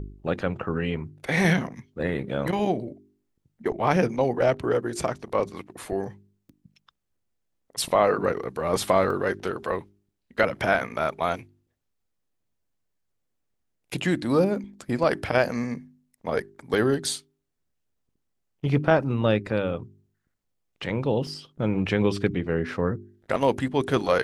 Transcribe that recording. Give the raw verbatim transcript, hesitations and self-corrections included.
Like I'm Kareem. Damn. There you go. Yo. Yo, I had no rapper ever talked about this before. That's fire right there, bro. That's fire right there, bro. You gotta patent that line. Could you do that? Can you like patent like lyrics? You could patent like uh jingles, and jingles could be very short. I know people could like